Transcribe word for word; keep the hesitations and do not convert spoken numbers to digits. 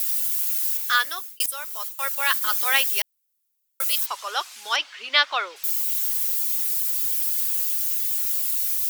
আনক নিজৰ পথৰ পৰা আঁতৰাই দিয়া দৌৰবিদসকলক মই ঘৃণা কৰোঁ।